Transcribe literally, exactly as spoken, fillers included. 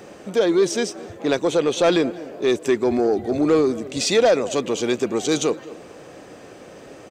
Hay veces que las cosas no salen este, como, como uno quisiera, nosotros en este proceso